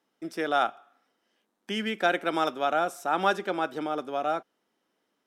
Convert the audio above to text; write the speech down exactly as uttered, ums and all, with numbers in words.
TV కార్యక్రమాల ద్వారా, సామాజిక మాధ్యమాల ద్వారా